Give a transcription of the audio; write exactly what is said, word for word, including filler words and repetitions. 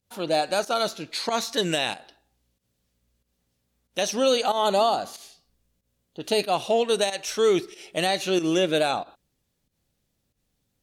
for that. That's on us to trust in that. That's really on us to take a hold of that truth and actually live it out.